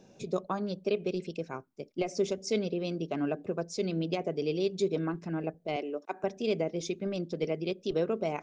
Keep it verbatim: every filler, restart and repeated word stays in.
Cito ogni tre verifiche fatte. Le associazioni rivendicano l'approvazione immediata delle leggi che mancano all'appello, a partire dal recepimento della direttiva europea